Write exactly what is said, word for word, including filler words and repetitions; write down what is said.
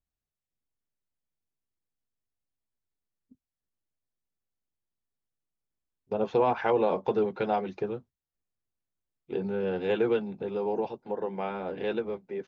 ده انا بصراحه هحاول قدر الامكان اعمل كده، لان غالبا اللي بروح اتمرن معاه غالبا